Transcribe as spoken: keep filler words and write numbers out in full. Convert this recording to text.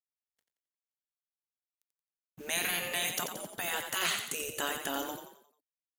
Merenneito upea tähtii taitaa loppua.